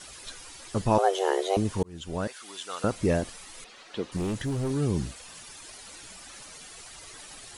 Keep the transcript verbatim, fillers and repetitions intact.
Apologizing for his wife, who was not up yet, took me to her room.